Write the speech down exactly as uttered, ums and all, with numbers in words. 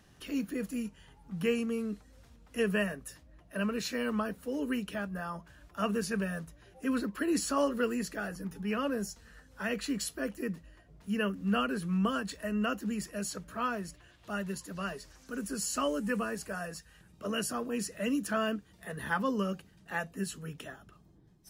K fifty gaming event. And I'm going to share my full recap now of this event. It was a pretty solid release, guys. And to be honest, I actually expected, you know, not as much and not to be as surprised by this device. But it's a solid device, guys. But let's not waste any time and have a look at this recap.